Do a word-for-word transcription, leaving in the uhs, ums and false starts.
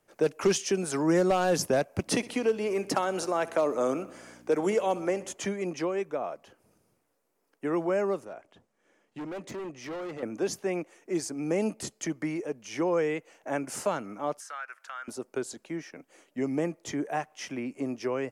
that Christians realize that, particularly in times like our own, that we are meant to enjoy God. You're aware of that. You're meant to enjoy Him. This thing is meant to be a joy and fun outside of times of persecution. You're meant to actually enjoy